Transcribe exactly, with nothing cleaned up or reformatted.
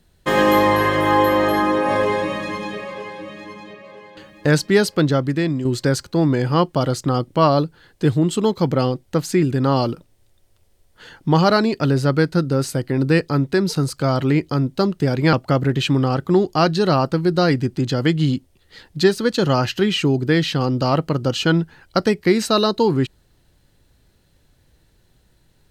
S B S Punjabi ਦੇ news desk ਤੋਂ ਮੈਂ ਹਾਂ ਪਾਰਸ ਨਾਗਪਾਲ ਤੇ ਹੁਣ ਸੁਣੋ ਖਬਰਾਂ ਤਫਸੀਲ ਦੇ ਨਾਲ। ਮਹਾਰਾਣੀ ਐਲਿਜ਼ਾਬੈਥ ਦ ਸੈਕਿੰਡ ਦੇ ਅੰਤਿਮ ਸੰਸਕਾਰ ਲਈ ਅੰਤਮ ਤਿਆਰੀਆਂ ਸਾਬਕਾ ਬ੍ਰਿਟਿਸ਼ ਮੋਨਾਰਕ ਨੂੰ ਅੱਜ ਰਾਤ ਵਿਦਾਈ ਦਿੱਤੀ ਜਾਵੇਗੀ, ਜਿਸ ਵਿੱਚ ਰਾਸ਼ਟਰੀ ਸ਼ੋਕ ਦੇ ਸ਼ਾਨਦਾਰ ਪ੍ਰਦਰਸ਼ਨ ਅਤੇ ਕਈ ਸਾਲਾਂ ਤੋਂ